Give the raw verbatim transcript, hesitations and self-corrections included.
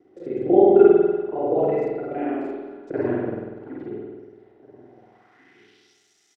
the importance of what it's about to happen.